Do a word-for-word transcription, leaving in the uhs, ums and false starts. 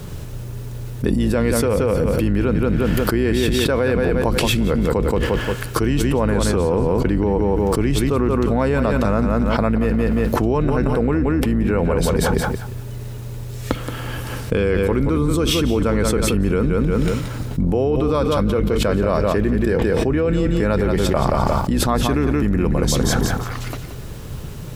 이 장에서 비밀은 그의 십자가에 못 박히신 것, 곧 그리스도 안에서 그리고 그리스도를 통하여 나타난 하나님의 구원 활동을 비밀이라고 말했습니다. 예, 고린도전서 십오 장에서 비밀은 모두 다 잠잘 것이 아니라 재림 때 호련히 변화될 것이라 이 사실을 비밀로 말했습니다.